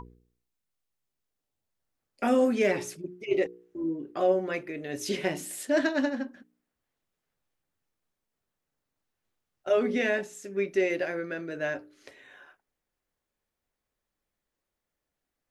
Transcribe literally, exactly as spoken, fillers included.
Oh, yes, we did at school. Oh my goodness, yes. Oh, yes, we did. I remember that.